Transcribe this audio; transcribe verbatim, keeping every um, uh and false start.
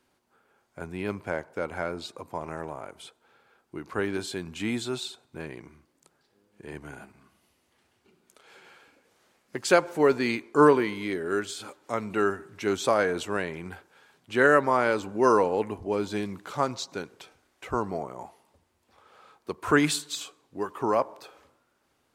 and the impact that has upon our lives. We pray this in Jesus' name. Amen. Except for the early years under Josiah's reign, Jeremiah's world was in constant turmoil. The priests were corrupt.